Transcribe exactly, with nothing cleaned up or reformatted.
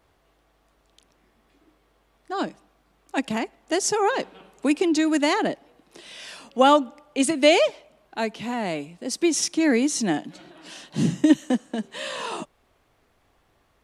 No. Okay, that's all right. We can do without it. Well, is it there? Okay, that's a bit scary, isn't it?